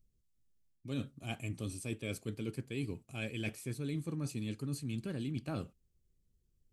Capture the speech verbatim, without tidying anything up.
Bueno, ah, entonces ahí te das cuenta de lo que te digo. Ah, el acceso a la información y al conocimiento era limitado.